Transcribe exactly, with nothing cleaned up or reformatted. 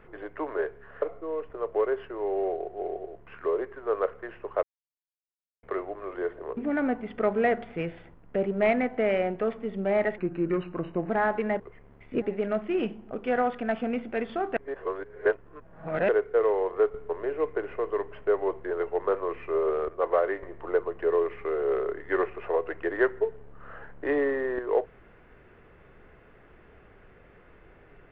Ζητούμε ώστε να μπορέσει ο, ο Ψιλορίτης να ανακτήσει το χαρτί του προηγούμενου διαστήματος. Σύμφωνα με τις προβλέψεις, περιμένετε εντός της μέρας και κυρίως προς το βράδυ να επιδεινωθεί ο καιρός και να χιονίσει περισσότερο. Ωραία. Περαιτέρω δεν νομίζω, περισσότερο πιστεύω ότι ενδεχομένως να βαρύνει που λέμε ο καιρός γύρω στο Σαββατοκύριακο ή